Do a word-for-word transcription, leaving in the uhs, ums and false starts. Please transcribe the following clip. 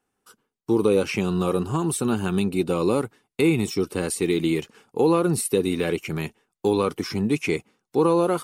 Burada yaşayanların hamısına həmin qidalar eyni cür təsir eləyir. Onların istədikləri kimi. Onlar düşündü ki, buralara